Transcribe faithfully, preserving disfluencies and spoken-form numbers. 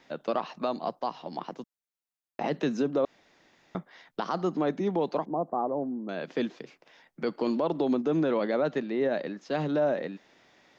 تروح بقى مقطعهم وحاطط حته زبده لحد ما يطيبوا، وتروح مقطع عليهم فلفل. بتكون برضه من ضمن الوجبات اللي هي السهله، اللي